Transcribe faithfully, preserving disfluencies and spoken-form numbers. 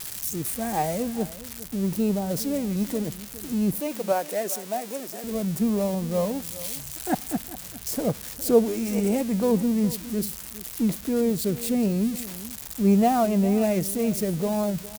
five, and we came out. So you can you think about that, say, my goodness, that wasn't too long ago. so so we had to go through these this, these periods of change. We now in the United States have gone